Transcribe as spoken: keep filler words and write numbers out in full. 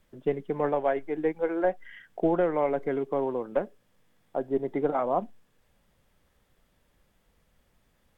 ജനിക്കുമ്പോഴുള്ള വൈകല്യങ്ങളുടെ കൂടെയുള്ള കേൾവിക്കുറവുകളുണ്ട്. അത് ജനറ്റിക്കൽ ആവാം,